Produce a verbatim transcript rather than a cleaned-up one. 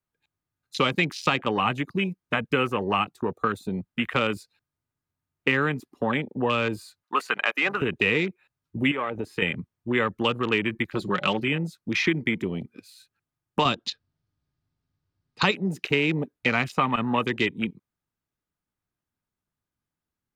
So I think psychologically, that does a lot to a person because Aaron's point was, listen, at the end of the day, we are the same. We are blood related because we're Eldians. We shouldn't be doing this. But Titans came and I saw my mother get eaten.